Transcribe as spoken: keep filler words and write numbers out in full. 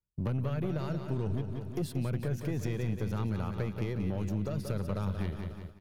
بنواری لال پروہت اس مرکز کے زیر انتظام علاقے کے موجودہ سربراہ ہیں۔